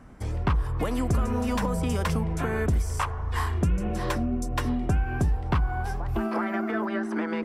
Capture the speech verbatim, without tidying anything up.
When you come, you gon' see your true purpose. Wind up your waist, me make